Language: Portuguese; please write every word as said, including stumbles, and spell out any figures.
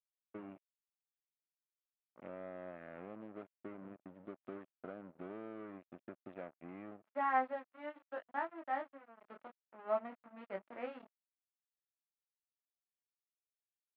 É, eu não gostei muito de Doutor Estranho dois, não sei se você já viu. Já, já vi os do na verdade, o Doutor o Homem-Formiga três